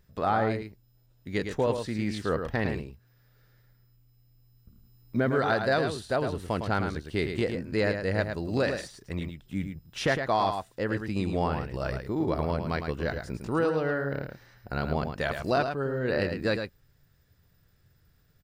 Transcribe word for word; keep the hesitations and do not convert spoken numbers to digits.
buy, you get twelve C Ds for a penny. Remember, I, that was that was a fun time as a kid. Getting, they had, they have the list, and you you check off everything you wanted. Like, ooh, I want Michael Jackson Thriller, and I want Def Leppard, and like.